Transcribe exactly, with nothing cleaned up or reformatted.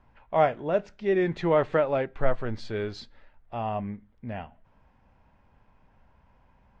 All right, let's get into our Fretlight preferences um, now.